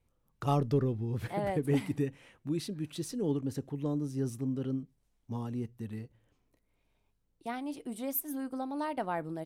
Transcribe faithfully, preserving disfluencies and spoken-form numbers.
gardırobu, evet. belki de bu işin bütçesi ne olur? Mesela kullandığınız yazılımların maliyetleri. Yani ücretsiz uygulamalar da var bunlar